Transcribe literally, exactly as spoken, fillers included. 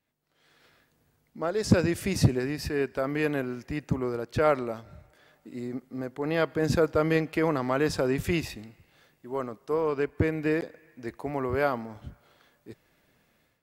Malezas difíciles, dice también el título de la charla, y me ponía a pensar también qué es una maleza difícil. Y bueno, todo depende de cómo lo veamos.